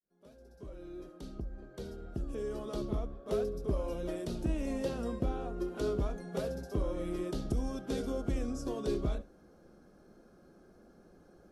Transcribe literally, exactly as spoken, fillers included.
Et on n'a pas, pas de bol, et t'es un bas, un bas bad boy, et toutes tes copines sont des bad